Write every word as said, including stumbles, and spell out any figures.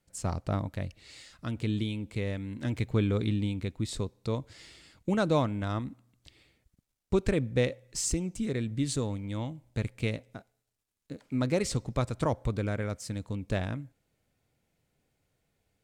ok? Anche il link, anche quello, il link è qui sotto. Una donna potrebbe sentire il bisogno, perché magari si è occupata troppo della relazione con te,